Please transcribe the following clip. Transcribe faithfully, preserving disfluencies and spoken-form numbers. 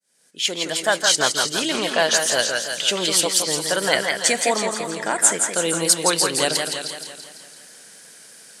еще недостаточно обсудили, мне кажется, причем здесь, собственно, интернет. Те формы коммуникации, которые мы используем для